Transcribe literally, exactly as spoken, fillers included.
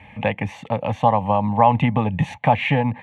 like a, a sort of um, roundtable, a discussion